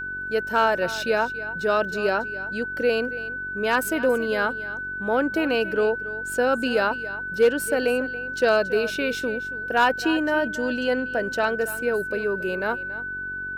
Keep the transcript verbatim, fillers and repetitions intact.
यथा Russia, Georgia, Ukraine, Macedonia, Montenegro, Serbia, Jerusalem च देशेषु प्राचीन जूलियन पञ्चाङ्गस्य उपयोगेन